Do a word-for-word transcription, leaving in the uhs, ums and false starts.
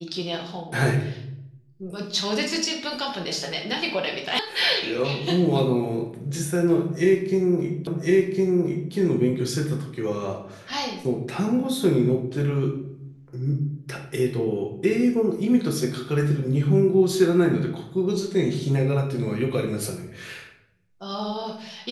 見切り本を。はい。もう超絶ちんぷんかんぷんでしたね。何これみたいな。いや、もうあの、実際の英検、英検一級の勉強してた時は、はい。その単語書に載ってる、んたえっと、英語の意味として書かれてる日本語を知らないので、国語辞典引きながらっていうのはよくありましたね。ああ。